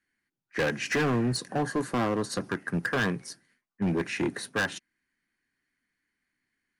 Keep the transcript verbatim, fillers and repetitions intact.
Judge Jones also filed a separate concurrence in which she expressed